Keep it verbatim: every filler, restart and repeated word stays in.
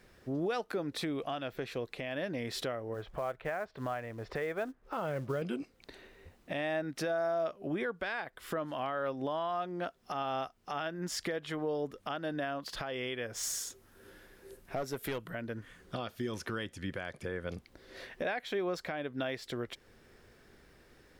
Welcome to Unofficial Canon, a Star Wars podcast. My name is Taven. I'm Brendan. And uh, we are back from our long, uh, unscheduled, unannounced hiatus. How's it feel, Brendan? Oh, it feels great to be back, Taven. It actually was kind of nice to return.